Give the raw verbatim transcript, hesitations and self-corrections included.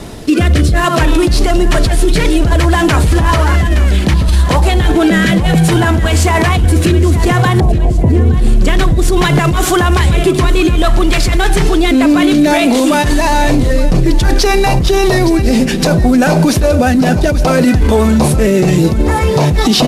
Idatu chapa reach them we put us uchedi balulanga flower. Okay na guna left to lam pressure right if you do jaba. Jano kusuma damafula ma ekitwadi lilo kunjesha noti kunyanda pali break. Ngumalande ichoche na chile ude chakula kusebanya pya pali ponse. Ishi